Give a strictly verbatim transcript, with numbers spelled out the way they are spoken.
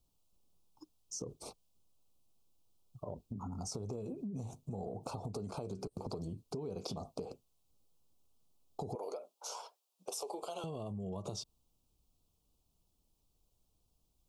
そう。まあ、それでね、もう本当に帰るってことにどうやら決まって、心が。そこからはもう私